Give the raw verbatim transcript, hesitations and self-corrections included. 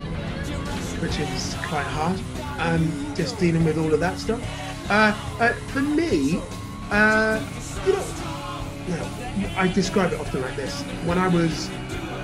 which is quite hard. Um, just dealing with all of that stuff. Uh, uh, for me, uh, you know, I describe it often like this. When I was